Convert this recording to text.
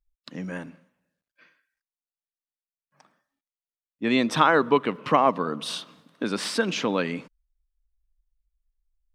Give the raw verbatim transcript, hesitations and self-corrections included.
Amen. Yeah, the entire book of Proverbs is essentially